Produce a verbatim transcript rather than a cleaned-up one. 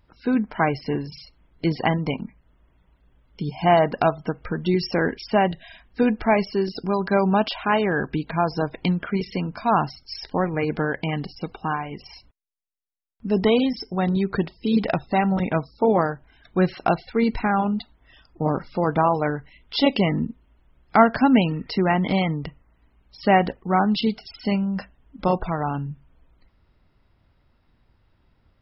food prices is ending. The head of the producer said food prices will go much higher because of increasing costs for labor and supplies. The days when you could feed a family of four with a three-pound or four-dollar chicken are coming to an end, said Ranjit Singh Boparan.